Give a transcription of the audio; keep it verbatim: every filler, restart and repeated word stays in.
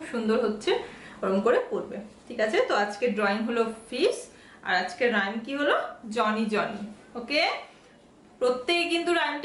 সুন্দর হচ্ছে, ওরকম করে পড়বে। ঠিক আছে, তো আজকে ড্রয়িং হলো ফিশ আর আজকে রাইম কি হলো? Johnny Johnny. ওকে, প্রত্যেকে কিন্তু রাইম